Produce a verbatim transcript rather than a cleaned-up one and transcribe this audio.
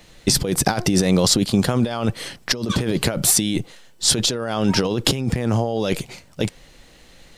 these plates at these angles, so we can come down, drill the pivot cup seat, switch it around, drill the kingpin hole, like like